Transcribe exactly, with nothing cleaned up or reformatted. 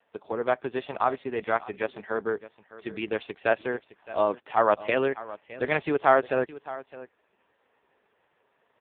the quarterback position. Obviously, they drafted Justin Herbert to be their successor of Tyrod Taylor. They're going to see what Tyrod Taylor